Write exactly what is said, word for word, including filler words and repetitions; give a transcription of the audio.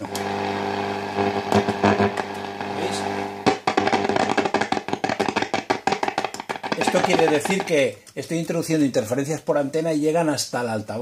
¿Veis? Esto quiere decir que estoy introduciendo interferencias por antena y llegan hasta el altavoz.